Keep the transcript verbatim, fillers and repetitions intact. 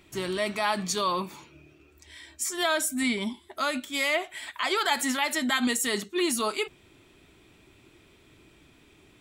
The legal job. Seriously, okay? Are you that is writing that message? Please, oh, if